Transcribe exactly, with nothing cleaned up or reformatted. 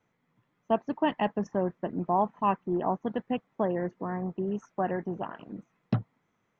Subsequent episodes that involve hockey also depict players wearing these sweater designs.